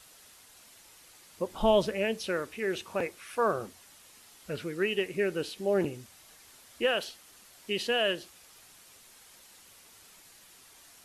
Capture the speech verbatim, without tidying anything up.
But Paul's answer appears quite firm as we read it here this morning. Yes, he says,